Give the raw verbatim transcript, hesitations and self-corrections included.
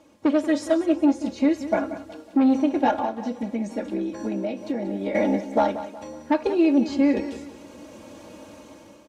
Because there's so many things to choose from. I mean, you think about all the different things that we, we make during the year, and it's like, how can you even choose?